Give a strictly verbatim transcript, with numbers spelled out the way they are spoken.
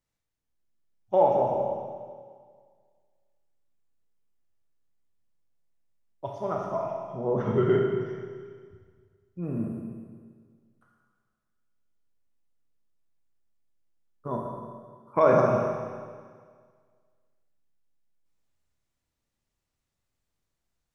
はあ、はあ。あ、そうなんですか。おーうん。うん。はいはいはい。